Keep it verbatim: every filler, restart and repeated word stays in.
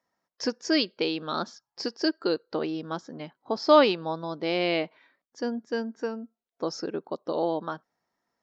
つついています。つつくと言いますね。細いもので、ツンツンツンとすることを、まあ、